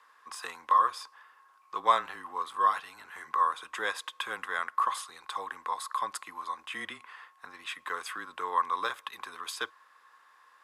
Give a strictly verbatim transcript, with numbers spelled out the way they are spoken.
Seeing Boris, the one who was writing and whom Boris addressed turned round crossly and told him Bolkonsky was on duty and that he should go through the door on the left into the reception.